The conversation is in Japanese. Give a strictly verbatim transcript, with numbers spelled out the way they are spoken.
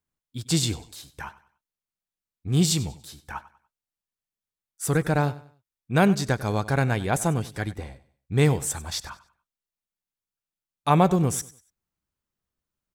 一時を聞いた。二時も聞いた。それから何時だかわからない朝の光で目を覚ました。雨戸のす